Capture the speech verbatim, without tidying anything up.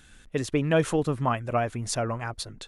It has been no fault of mine that I have been so long absent.